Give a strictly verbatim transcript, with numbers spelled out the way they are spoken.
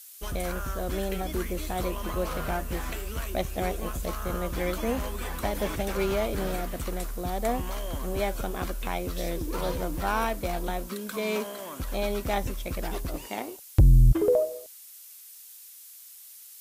And so me and hubby decided to go check out this restaurant in Clifton, New Jersey. So I had the sangria and we had the pina colada, and we had some appetizers. It was a vibe. They had live D Js, and you guys should check it out, okay?